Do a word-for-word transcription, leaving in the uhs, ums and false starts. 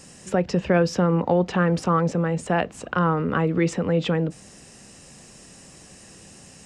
I like to throw some old-time songs in my sets. Um, I recently joined the